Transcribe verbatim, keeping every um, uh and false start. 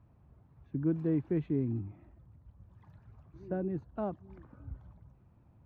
It's a good day fishing. Sun is up.